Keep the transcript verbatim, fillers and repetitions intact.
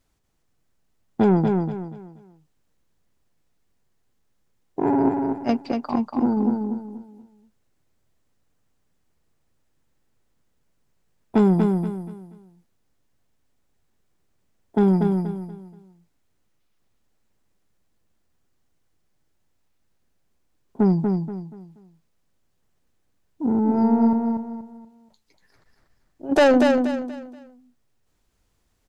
응. 응. 음, 애기가, 음. 응. 응. 응. 응. 응. 응. 음. 근데,